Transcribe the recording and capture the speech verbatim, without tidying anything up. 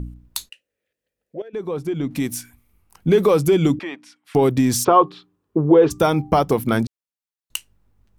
Where Lagos dey locate? Lagos dey locate for the southwestern part of Nigeria.